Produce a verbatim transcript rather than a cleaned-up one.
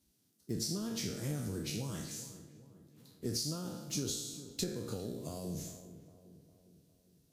It's not your average life. It's not just typical of